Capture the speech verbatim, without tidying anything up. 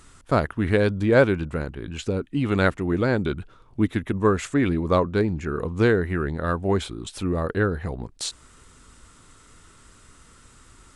In fact, we had the added advantage that even after we landed, we could converse freely without danger of their hearing our voices through our air helmets.